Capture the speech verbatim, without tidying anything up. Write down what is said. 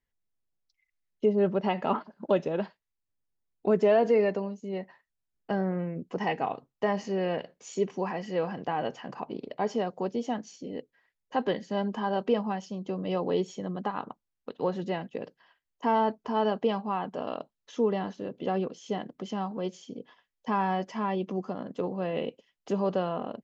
其实不太高，我觉得。我觉得这个东西，嗯，不太高，但是棋谱还是有很大的参考意义，而且国际象棋它本身它的变化性就没有围棋那么大嘛，我我是这样觉得，它它的变化的数量是比较有限的，不像围棋，它差一步可能就会之后的